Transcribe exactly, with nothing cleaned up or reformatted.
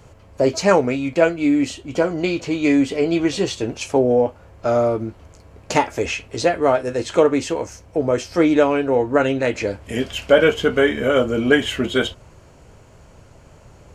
they tell me you don't use, you don't need to use any resistance for um, catfish. Is that right? That it's got to be sort of almost free line or running ledger? It's better to be uh, the least resistant.